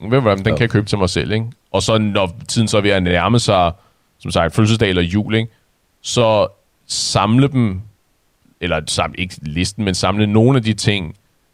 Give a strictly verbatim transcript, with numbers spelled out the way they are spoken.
Hvem var den ja. kan jeg købe til mig selv, ikke? Og så når tiden så er ved at nærme sig, som sagt, fødselsdag eller jul, ikke? Så samle dem, eller samle, ikke listen, men samle nogle af de ting,